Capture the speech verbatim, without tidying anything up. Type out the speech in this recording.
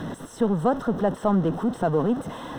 sur votre plateforme d'écoute favorite.